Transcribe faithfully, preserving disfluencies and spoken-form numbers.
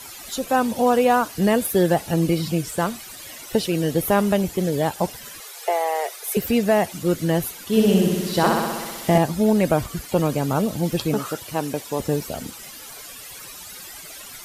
tjugofemåriga Nelsive Ndinisa försvinner i december nittionio och eh, Sifive Goodness Gincha, eh, hon är bara sjutton år gammal. Hon försvinner i september tvåtusen.